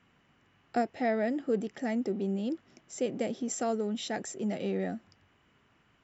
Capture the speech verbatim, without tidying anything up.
A parent who declined to be named said that he saw loan sharks in the area